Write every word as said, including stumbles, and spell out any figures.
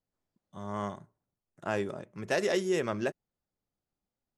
اه، ايوه ايوه، متهيألي اي مملكه